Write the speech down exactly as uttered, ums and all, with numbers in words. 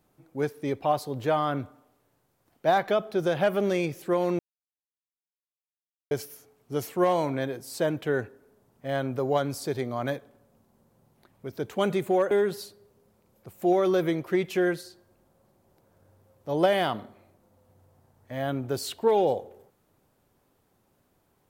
with the Apostle John back up to the heavenly throne with the throne at its center and the one sitting on it, with the twenty-four elders, the four living creatures, the Lamb, and the scroll.